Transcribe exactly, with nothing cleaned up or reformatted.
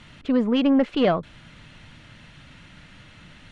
She was leading the field.